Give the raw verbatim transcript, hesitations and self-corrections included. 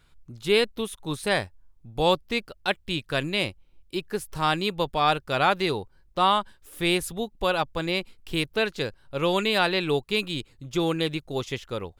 जे तुस कुसै बौतिक हट्टी कन्नै इक स्थानी बपार करा दे ओ, तां फेसबुक पर अपने खेतर च रौह्‌ने आह्‌ले लोकें गी जोड़ने दी कोशश करो।